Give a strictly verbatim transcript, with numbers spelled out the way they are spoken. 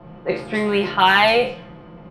extremely high